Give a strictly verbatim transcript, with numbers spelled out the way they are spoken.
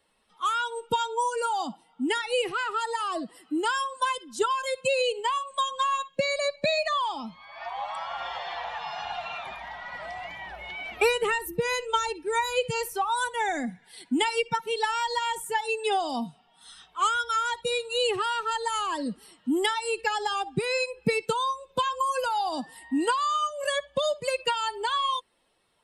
ang Pangulo na ihahalal ng majority ng mga Pilipino. It has been my greatest honor na ipakilala sa inyo ang ating ihahalal na ikalabing pitong Pangulo ng Republika ng